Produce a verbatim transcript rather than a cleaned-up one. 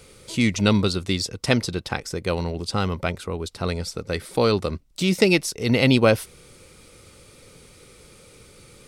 huge numbers of these attempted attacks that go on all the time, and banks are always telling us that they foiled them. Do you think it's in any way